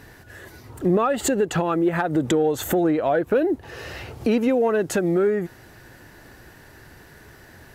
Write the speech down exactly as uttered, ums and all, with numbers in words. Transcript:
Most of the time you have the doors fully open. If you wanted to move